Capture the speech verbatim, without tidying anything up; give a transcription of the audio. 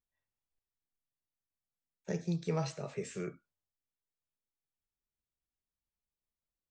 最近行きました、フェス。